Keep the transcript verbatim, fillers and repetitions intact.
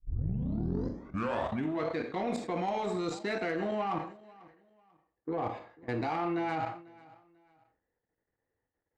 Ja. Nu wordt de kans voor ons, dus staat er nog. Ja, en dan. Uh,